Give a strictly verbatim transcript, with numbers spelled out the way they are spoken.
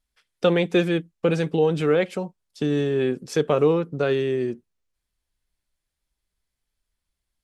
Também teve, por exemplo, One Direction, que separou, daí